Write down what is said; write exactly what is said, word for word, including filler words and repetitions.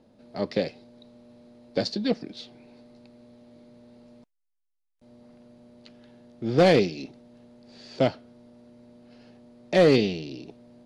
Okay. That's the difference. They, th, a,